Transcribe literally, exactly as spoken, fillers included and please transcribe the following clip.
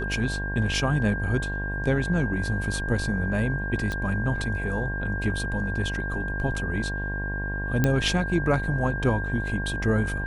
such as, in a shy neighbourhood, there is no reason for suppressing the name, it is by Notting Hill and gives upon the district called the Potteries, I know a shaggy black and white dog who keeps a drover.